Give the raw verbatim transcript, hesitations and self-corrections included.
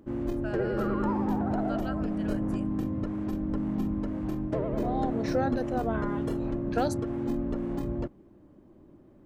فهطلعهم دلوقتي. اه المشروع ده تبع تراست.